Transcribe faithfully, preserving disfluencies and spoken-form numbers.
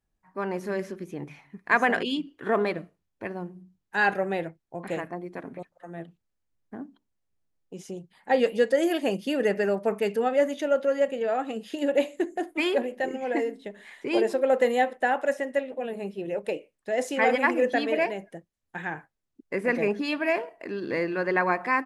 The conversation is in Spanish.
Con eso es suficiente. Ah, bueno, Exacto. y romero, perdón. Ah, romero, ok. Ajá, tantito romero, Romero. ¿no? Y sí. Ah, yo, yo te dije el jengibre, pero porque tú me habías dicho el otro día que llevaba jengibre, que Sí, ahorita no me lo habías dicho. Por sí. eso que lo tenía, estaba presente el- con el jengibre. Ok, entonces sí va el Allá jengibre también en jengibre esta. Ajá, es el ok. jengibre, el- el- lo del aguacate.